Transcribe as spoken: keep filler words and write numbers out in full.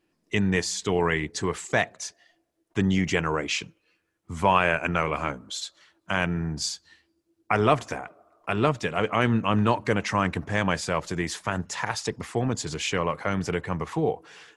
in this story to affect the new generation via Enola Holmes. And I loved that. I loved it. I, I'm I'm not going to try and compare myself to these fantastic performances of Sherlock Holmes that have come before.